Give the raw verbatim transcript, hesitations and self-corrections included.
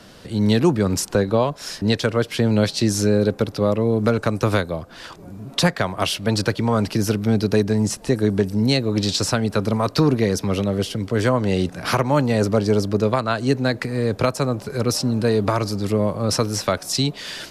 I nie lubiąc tego, nie czerpać przyjemności z repertuaru belkantowego. Czekam, aż będzie taki moment, kiedy zrobimy tutaj Donizettiego i Belliniego, gdzie czasami ta dramaturgia jest może na wyższym poziomie i harmonia jest bardziej rozbudowana. Jednak praca nad Rossinim daje bardzo dużo satysfakcji.